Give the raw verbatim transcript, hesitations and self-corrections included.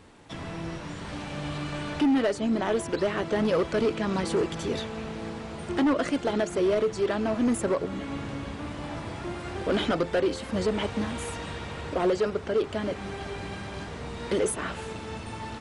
كنا راجعين من عرس بالريعة الثانية والطريق كان معجوق كتير. أنا وأخي طلعنا بسيارة جيراننا وهن سبقونا. ونحن بالطريق شفنا جمعة ناس، وعلى جنب الطريق كانت الإسعاف.